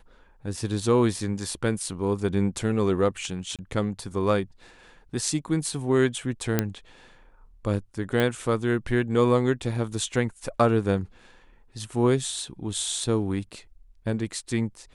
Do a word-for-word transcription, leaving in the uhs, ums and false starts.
as it is always indispensable that internal eruptions should come to the light. The sequence of words returned, but the grandfather appeared no longer to have the strength to utter them. His voice was so weak and extinct